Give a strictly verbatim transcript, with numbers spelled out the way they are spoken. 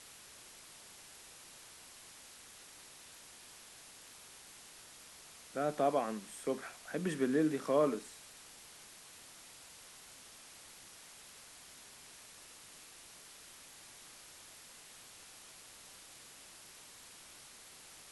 لا طبعا الصبح، ما بحبش بالليل دي خالص.